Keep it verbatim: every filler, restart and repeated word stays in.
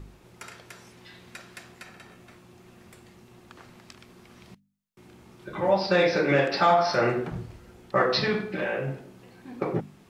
The coral snakes that emit toxin are tube-fed.